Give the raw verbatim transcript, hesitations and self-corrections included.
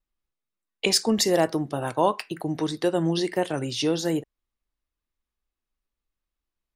És considerat un pedagog i compositor de música religiosa i